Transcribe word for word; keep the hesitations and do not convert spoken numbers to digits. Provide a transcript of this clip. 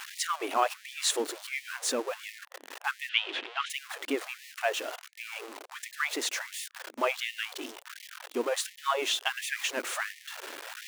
Tell me how I can be useful to you and Sir William, and believe nothing could give me more pleasure, being, with the greatest truth, my dear lady, your most obliged and affectionate friend,